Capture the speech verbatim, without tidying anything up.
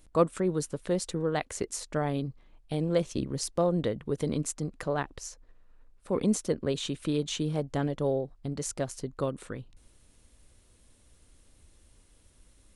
Godfrey was the first to relax its strain, and Letty responded with an instant collapse. For instantly she feared she had done it all and disgusted Godfrey.